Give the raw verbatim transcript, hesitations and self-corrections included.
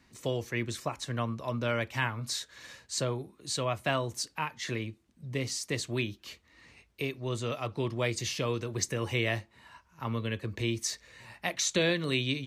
fall free was flattering on, on their account. So so I felt actually this this week it was a, a good way to show that we're still here and we're going to compete. Externally, you,